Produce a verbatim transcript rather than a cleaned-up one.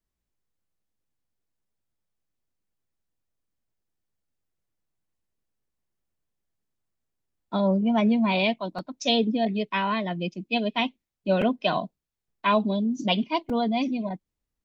ờ nhưng mà như mày ấy còn có cấp trên, chứ như tao á làm việc trực tiếp với khách, nhiều lúc kiểu tao muốn đánh khách luôn đấy, nhưng mà